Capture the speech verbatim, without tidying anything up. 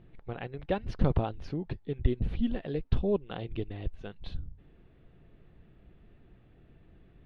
man einen Ganzkörperanzug, in den viele Elektroden eingenäht sind.